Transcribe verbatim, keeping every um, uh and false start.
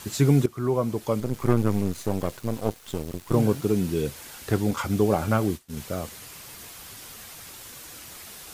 지금 이제 근로감독관들은 그런 전문성 같은 건 없죠. 그런 음. 것들은 이제 대부분 감독을 안 하고 있으니까